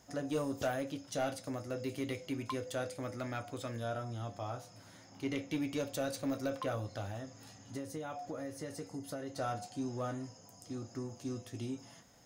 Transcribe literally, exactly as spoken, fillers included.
मतलब ये होता है कि चार्ज का मतलब, देखिए डायरेक्टिविटी ऑफ चार्ज का मतलब मैं आपको समझा रहा हूँ यहाँ पास कि डायरेक्टिविटी ऑफ चार्ज का मतलब क्या होता है। जैसे आपको ऐसे ऐसे खूब सारे charge Q one, Q to, Q three